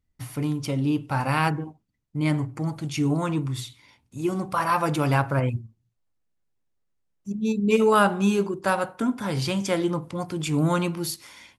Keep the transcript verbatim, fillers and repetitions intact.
frente ali, parado, né, no ponto de ônibus, e eu não parava de olhar para ele. E meu amigo, tava tanta gente ali no ponto de ônibus,